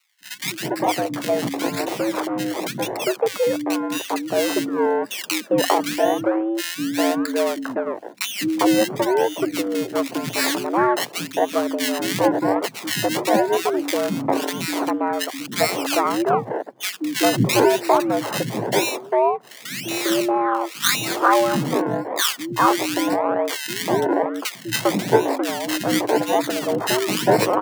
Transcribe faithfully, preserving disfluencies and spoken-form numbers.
The public is conversation specifically aimed at those of you who are verbally in your career, and your career could be working for someone else or building your own business, but today we're going to hear from some of the strongest, most powerful, most successful female powerful entrepreneurs and professionals in the organization that